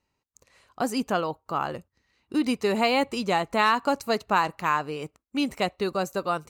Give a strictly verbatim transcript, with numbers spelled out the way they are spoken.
Az italokkal. Üdítő helyett igyál teákat vagy pár kávét. Mindkettő gazdag